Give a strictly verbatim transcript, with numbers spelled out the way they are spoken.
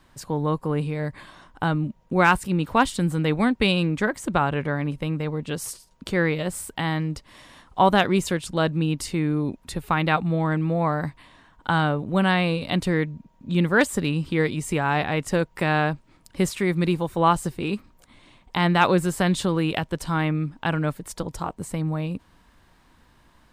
school locally here um, were asking me questions, and they weren't being jerks about it or anything. They were just curious, and all that research led me to to find out more and more. Uh, when I entered university here at U C I, I took uh, history of medieval philosophy, and that was essentially at the time, I don't know if it's still taught the same way